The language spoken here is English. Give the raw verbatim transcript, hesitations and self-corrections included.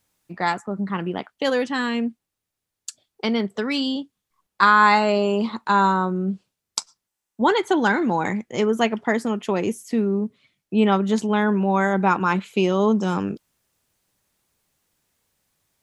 grad school can kind of be like filler time. And then three, I um, wanted to learn more. It was like a personal choice to, you know, just learn more about my field. Um,